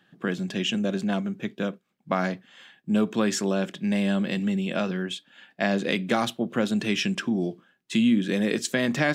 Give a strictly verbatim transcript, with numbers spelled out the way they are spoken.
presentation that has now been picked up by No Place Left, NAMM, and many others as a gospel presentation tool to use. And it's fantastic.